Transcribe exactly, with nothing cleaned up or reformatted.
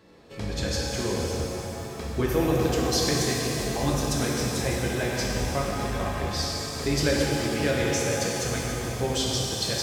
In the chest of drawers. With all of the drawers fitted, I wanted to make some tapered legs in the front of the carcass. These legs would be purely aesthetic to make the proportions of the chest